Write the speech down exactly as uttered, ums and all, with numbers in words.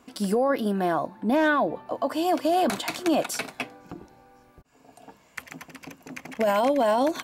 Your email now. Okay, okay, I'm checking it. Well, well,